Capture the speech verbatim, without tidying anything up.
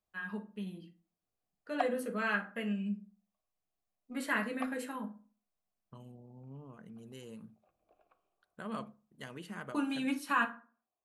มาหกปีก็เลยรู้สึกว่าเป็นวิชาที่ไม่ค่อยชอบอ๋ออย่างนี้นี่เองแล้วแบบอย่างวิชาแบบคุณมีวิชา